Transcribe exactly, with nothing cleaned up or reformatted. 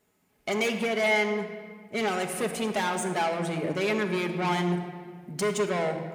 and they get in, you know, like fifteen thousand dollars a year. They interviewed one digital